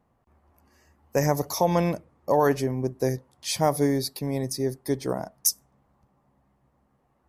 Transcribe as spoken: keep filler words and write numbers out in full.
They have a common origin with the Chavuse community of Gujarat.